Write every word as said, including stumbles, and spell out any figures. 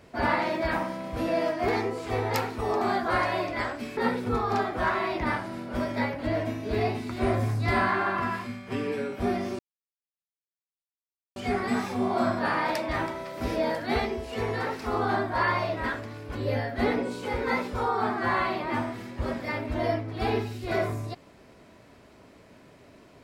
Weihnachten, wir wünschen euch frohe Weihnachten, euch frohe Weihnachten und ein glückliches Jahr. Wir wünschen euch frohe Weihnachten, wir wünschen euch frohe Weihnachten, wir wünschen euch frohe Weihnachten und ein glückliches Jahr.